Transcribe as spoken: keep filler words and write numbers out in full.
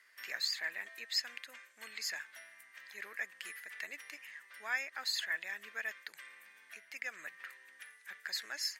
The Australiyaan ibsamtu mul'isa. Yeroo dhaggeeffattanitti waa'ee Austraaliyaa ni barattu. Itti gammaddu. Akkasumas